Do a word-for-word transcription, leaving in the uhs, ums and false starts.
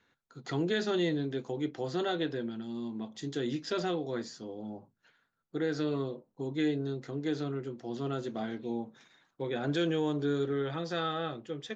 그 경계선이 있는데 거기 벗어나게 되면은 막 진짜 익사사고가 있어. 그래서 거기에 있는 경계선을 좀 벗어나지 말고 거기 안전요원들을 항상 좀